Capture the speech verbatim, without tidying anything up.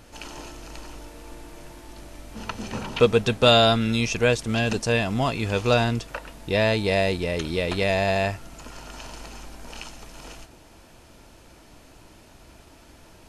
Ba-ba-da-bum, you should rest and meditate on what you have learned. Yeah, yeah, yeah, yeah, yeah.